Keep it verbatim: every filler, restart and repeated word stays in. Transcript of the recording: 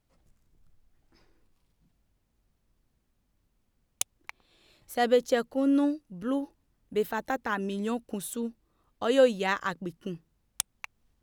Sebechekunu blue befatata million kunsu oyoya akpikun.